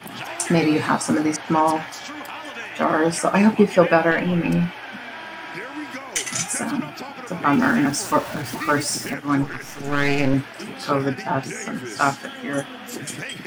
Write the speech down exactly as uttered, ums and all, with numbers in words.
maybe you have some of these small jars. So I hope you feel better, Amy. It's, um, it's a bummer, and of course everyone gets worried and take COVID tests and stuff if you're